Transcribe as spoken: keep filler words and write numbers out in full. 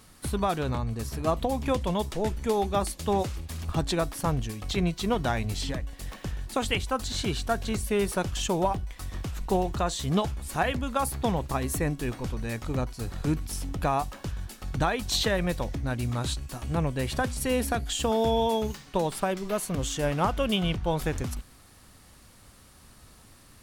スバルなんですが、東京都の東京ガスとはちがつさんじゅういちにちのだいに試合、そして日立市日立製作所は福岡市の西部ガスとの対戦ということで、くがつふつかだいいち試合目となりました。なので日立製作所と西部ガスの試合の後に日本製鉄